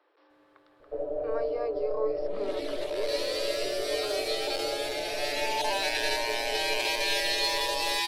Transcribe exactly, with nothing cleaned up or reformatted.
Моя геройская академия.